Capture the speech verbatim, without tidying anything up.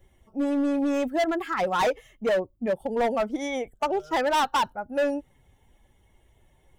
มีมีมีเพื่อนมันถ่ายไว้เดี๋ยวเดี๋ยวคงลงอ่ะพี่ต้องใช้เวลาตัดแบบนึง